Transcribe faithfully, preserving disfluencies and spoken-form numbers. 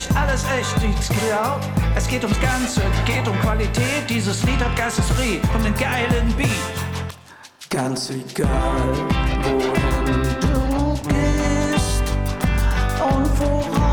Alles echt, nichts geklaut. Es geht ums Ganze, geht um Qualität. Dieses Lied hat Geistesfree und einen geilen Beat. Ganz egal, wohin du gehst und woran